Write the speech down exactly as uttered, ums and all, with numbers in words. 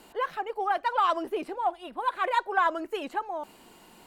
แล้วคราวนี้กูเลยต้องรอมึงสี่ชั่วโมงอีกเพราะว่าคราวที่แล้วกูรอมึงสี่ชั่วโมง